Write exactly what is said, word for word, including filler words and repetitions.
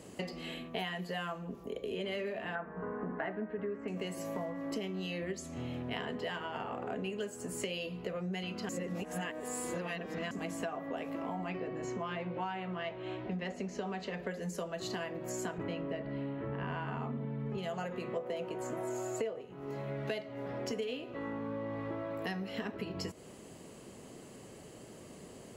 And, um, you know, um, I've been producing this for ten years, and uh, needless to say, there were many times that I asked myself, like, oh my goodness, why, why am I investing so much effort and so much time into something that, um, you know, a lot of people think it's, it's silly. But today, I'm happy to